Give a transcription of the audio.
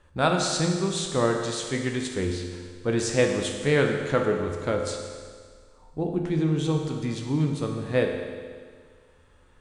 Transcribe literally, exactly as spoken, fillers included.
Not a single scar disfigured his face, but his head was fairly covered with cuts. What would be the result of these wounds on the head?